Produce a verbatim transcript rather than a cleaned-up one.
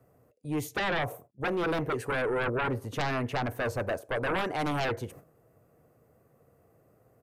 you start off, when the Olympics were, were awarded to China and China first had that spot, there weren't any heritage